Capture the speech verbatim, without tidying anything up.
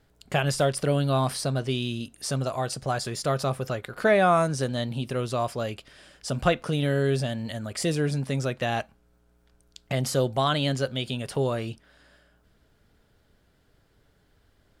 kind of starts throwing off some of the some of the art supplies. So he starts off with like her crayons, and then he throws off like some pipe cleaners and and like scissors and things like that. And so Bonnie ends up making a toy